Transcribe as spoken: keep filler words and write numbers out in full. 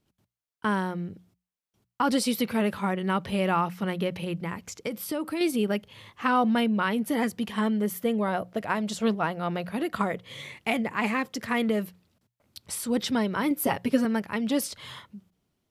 um, I'll just use the credit card and I'll pay it off when I get paid next. It's so crazy, like how my mindset has become this thing where I, like I'm just relying on my credit card, and I have to kind of switch my mindset because I'm like I'm just